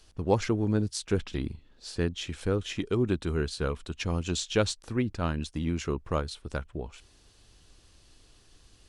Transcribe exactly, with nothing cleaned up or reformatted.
The washerwoman at Streatley said she felt she owed it to herself to charge us just three times the usual price for that wash.